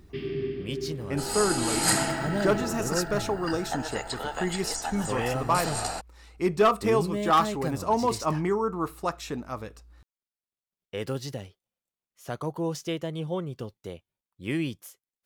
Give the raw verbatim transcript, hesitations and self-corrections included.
And thirdly, Judges has a special relationship with the previous two books of the Bible. It dovetails with Joshua and is almost a mirrored reflection of it. 江戸時代、鎖国をしていた日本にとって唯一